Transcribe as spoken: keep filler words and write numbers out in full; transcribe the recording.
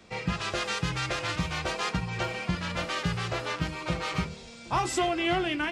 Also in the early nineties.